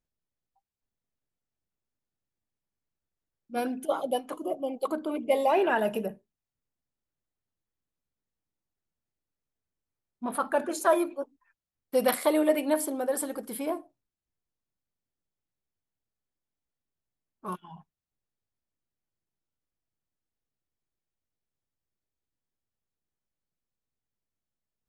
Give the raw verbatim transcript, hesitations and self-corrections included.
ده انتوا ده انتوا كنتوا ده انتوا كنتوا متدلعين على كده. ما فكرتش طيب تدخلي ولادك نفس المدرسة اللي كنت فيها؟ اه.